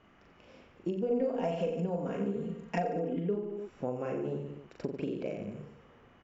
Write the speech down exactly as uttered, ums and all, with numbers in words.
Even though I had no money, I would look for money to pay them.